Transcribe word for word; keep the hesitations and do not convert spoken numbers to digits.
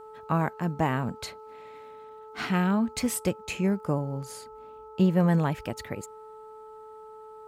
are about how to stick to your goals even when life gets crazy.